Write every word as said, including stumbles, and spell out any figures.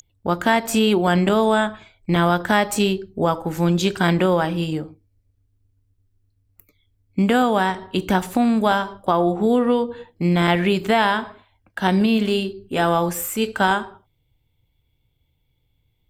wakati wa ndoa na wakati wa kuvunjika ndoa hiyo. Ndoa itafungwa kwa uhuru na ridhaa kamili ya wahusika